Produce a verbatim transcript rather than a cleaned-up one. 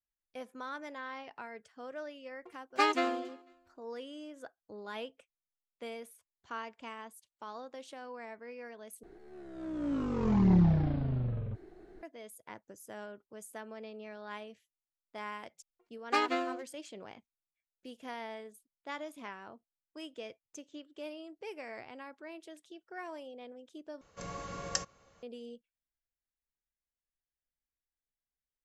If mom and I are totally your cup of tea, please like this podcast. Follow the show wherever you're listening. For this episode with someone in your life that you want to have a conversation with, because that is how we get to keep getting bigger and our branches keep growing and we keep a